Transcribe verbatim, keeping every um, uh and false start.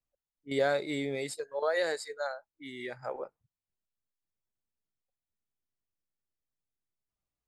Y ya, y me dice, no vayas a decir nada. Y ajá, bueno.